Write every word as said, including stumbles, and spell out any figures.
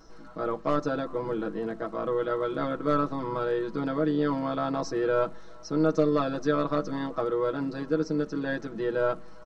ولو قاتلكم الذين كفروا لولوا الأدبار ثم لا يجدون وليا ولا نصيرا. سنة الله التي قد خلت من قبل ولن تجد لسنة الله تبديلا.